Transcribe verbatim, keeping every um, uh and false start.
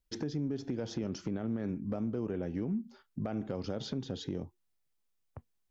Aquestes investigacions finalment van veure la llum van causar sensació.